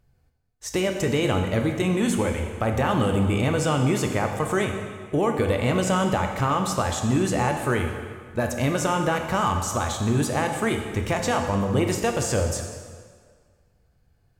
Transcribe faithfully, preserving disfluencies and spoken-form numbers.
Stay up to date on everything newsworthy by downloading the Amazon Music app for free, or go to amazon.com slash news ad free. That's amazon.com slash news ad free to catch up on the latest episodes.